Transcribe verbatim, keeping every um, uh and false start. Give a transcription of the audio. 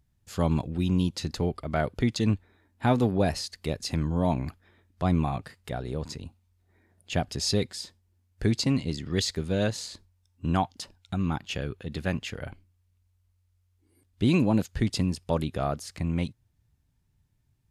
from We Need to Talk About Putin, How the West Gets Him Wrong, by Mark Galeotti. Chapter six, Putin is risk-averse, not a macho adventurer. Being one of Putin's bodyguards can make